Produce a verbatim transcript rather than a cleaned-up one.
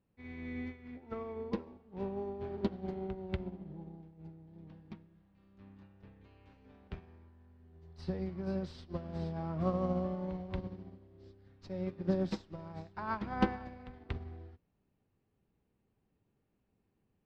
Take this, my arms, take this, my eyes.